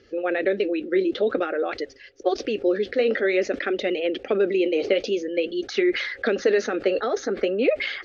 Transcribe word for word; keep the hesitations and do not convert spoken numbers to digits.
one I don't think we really talk about a lot. It's sports people whose playing careers have come to an end, probably in their thirties, and they need to consider something else, something new.